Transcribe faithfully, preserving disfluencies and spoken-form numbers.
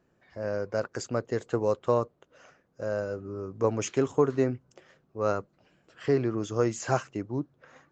در قسمت ارتباطات با مشکل خوردیم و خیلی روزهای سختی بود